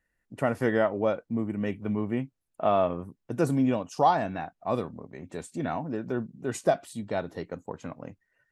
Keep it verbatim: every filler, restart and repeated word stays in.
trying to figure out what movie to make the movie. Uh, it doesn't mean you don't try on that other movie. Just, you know, there there there's steps you got to take, unfortunately.